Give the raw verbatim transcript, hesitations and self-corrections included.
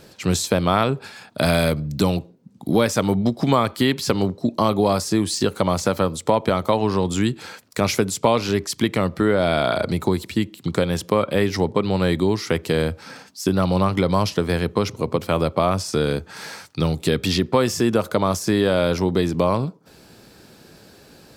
je me suis fait mal. Euh, donc, ouais, ça m'a beaucoup manqué, puis ça m'a beaucoup angoissé aussi, recommencer à faire du sport. Puis encore aujourd'hui, quand je fais du sport, j'explique un peu à mes coéquipiers qui me connaissent pas, « Hey, je vois pas de mon œil gauche, fait que c'est dans mon angle mort, je te verrai pas, je pourrais pas te faire de passe. Euh, » Donc, euh, puis j'ai pas essayé de recommencer à jouer au baseball.